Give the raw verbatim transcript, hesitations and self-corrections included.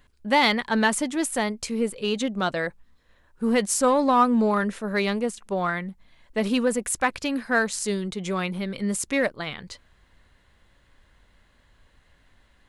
Then a message was sent to his aged mother, who had so long mourned for her youngest born, that he was expecting her soon to join him in the spirit land.